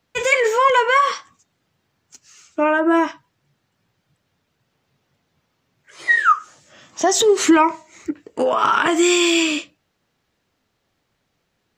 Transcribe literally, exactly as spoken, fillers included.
Regardez le vent là-bas. Par là-bas. Ça souffle, hein. Ouah, allez.